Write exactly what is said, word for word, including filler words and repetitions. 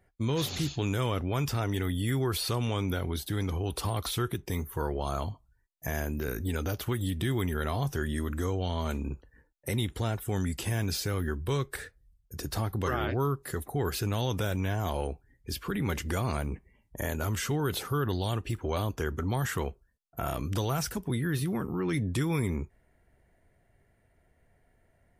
most people know at one time, you know, you were someone that was doing the whole talk circuit thing for a while. And, uh, you know, that's what you do when you're an author. You would go on any platform you can to sell your book, to talk about right. your work, of course. And all of that now is pretty much gone. And I'm sure it's hurt a lot of people out there. But Marshall, um, the last couple of years, you weren't really doing